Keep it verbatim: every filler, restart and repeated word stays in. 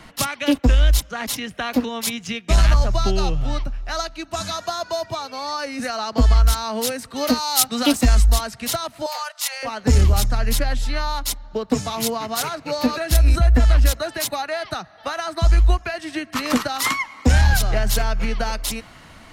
Paga tanto, os artistas comem de graça, porra. Puta, ela que paga babão pra nós. Ela mama na rua escura, nos acessos nós que tá forte. Padrinho gosta de festinha, botou pra rua várias globas. trezentos e oitenta, G dois tem quarenta, várias nove com pede de trinta. Essa é a vida aqui.